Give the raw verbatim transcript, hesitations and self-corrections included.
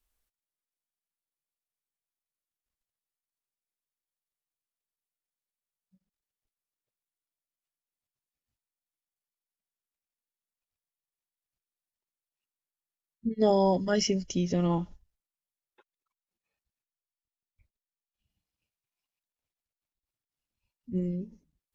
No, mai sentito, no. Mm.